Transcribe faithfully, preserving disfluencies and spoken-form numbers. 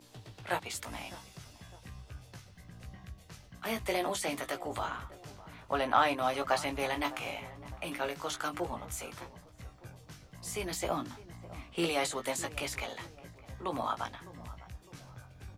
rapistuneina. Ajattelen usein tätä kuvaa. Olen ainoa, joka sen vielä näkee, enkä ole koskaan puhunut siitä. Siinä se on, hiljaisuutensa keskellä, lumoavana.